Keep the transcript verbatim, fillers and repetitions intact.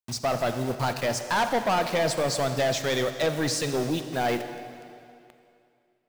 Spotify, Google Podcasts, Apple Podcasts. We're also on Dash Radio every single weeknight